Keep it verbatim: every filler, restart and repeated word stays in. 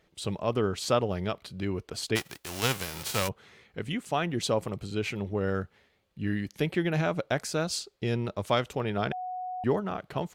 some other settling up to do with the state that you live in. So if you find yourself in a position where you think you're going to have excess in a five twenty-nine, you're not comfortable